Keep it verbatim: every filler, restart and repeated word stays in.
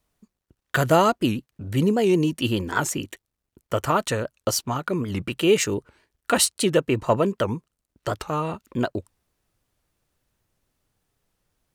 कदापि विनिमयनीतिः नासीत्, तथा च अस्माकं लिपिकेषु कश्चिदपि भवन्तं तथा न उक्तम्।